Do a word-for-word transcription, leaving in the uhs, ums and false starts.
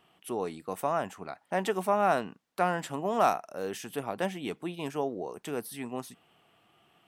做一个方案出来。但这个方案当然成功了，呃是最好，但是也不一定说我这个咨询公司